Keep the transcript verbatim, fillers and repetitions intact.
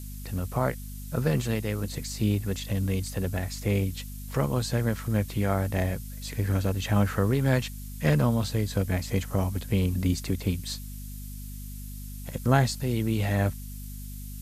them apart. Eventually they would succeed, which then leads to the backstage promo segment from F T R that basically throws out the challenge for a rematch and almost leads to a backstage brawl between these two teams. And lastly, we have